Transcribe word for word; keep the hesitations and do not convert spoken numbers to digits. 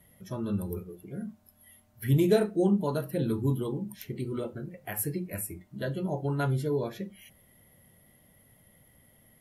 চন্দননগরে হয়েছিল। ভিনিগার কোন পদার্থের লঘু দ্রবণ? সেটি হলো আপনাদের অ্যাসিটিক অ্যাসিড, যার জন্য অপর নাম হিসেবেও আসে